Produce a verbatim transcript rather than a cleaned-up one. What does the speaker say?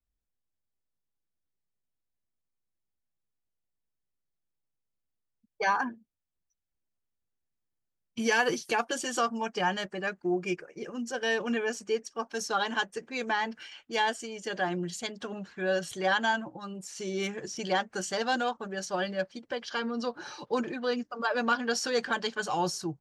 Ja, ja, ich glaube, das ist auch moderne Pädagogik. Unsere Universitätsprofessorin hat gemeint, ja, sie ist ja da im Zentrum fürs Lernen und sie, sie lernt das selber noch und wir sollen ja Feedback schreiben und so. Und übrigens, wir machen das so, ihr könnt euch was aussuchen.